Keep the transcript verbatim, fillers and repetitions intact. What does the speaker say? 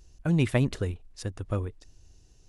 "Only faintly," said the poet.